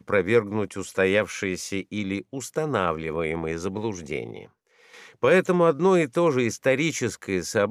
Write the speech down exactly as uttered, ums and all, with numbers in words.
опровергнуть устоявшиеся или устанавливаемые заблуждения. Поэтому одно и то же историческое событие